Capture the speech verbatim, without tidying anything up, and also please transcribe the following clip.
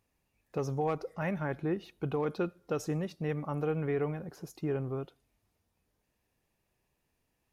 Das Wort "einheitlich" bedeutet, dass sie nicht neben anderen Währungen existieren wird.